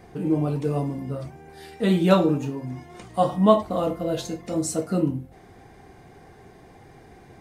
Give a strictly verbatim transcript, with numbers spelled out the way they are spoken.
İmam Ali devamında, ey yavrucuğum, ahmakla arkadaşlıktan sakın.